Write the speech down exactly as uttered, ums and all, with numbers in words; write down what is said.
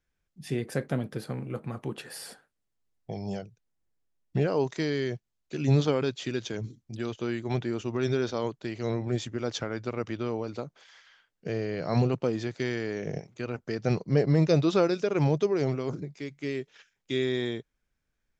Sí, exactamente, son los mapuches. Genial. Mira vos, qué, qué lindo saber de Chile, che. Yo estoy, como te digo, súper interesado. Te dije en un principio de la charla y te repito de vuelta. Eh, amo los países que, que respetan. Me, me encantó saber el terremoto, por ejemplo, que, que, que